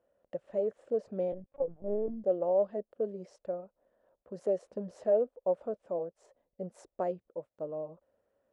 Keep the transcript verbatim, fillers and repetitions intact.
The faithless man from whom the law had released her possessed himself of her thoughts in spite of the law.